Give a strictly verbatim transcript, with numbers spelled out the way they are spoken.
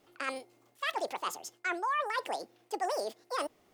Um, faculty professors are more likely to believe in